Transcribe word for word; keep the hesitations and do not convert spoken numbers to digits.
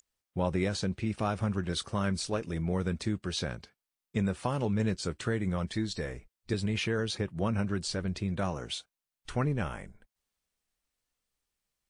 while the S and P five hundred has climbed slightly more than two percent. In the final minutes of trading on Tuesday, Disney shares hit one hundred seventeen dollars and twenty-nine cents.